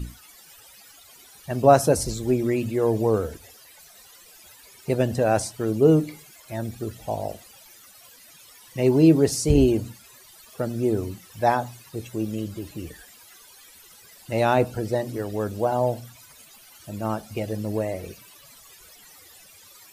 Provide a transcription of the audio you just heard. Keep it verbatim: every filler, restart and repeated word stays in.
And bless us as we read your word, given to us through Luke and through Paul. May we receive from you that which we need to hear. May I present your word well and not get in the way.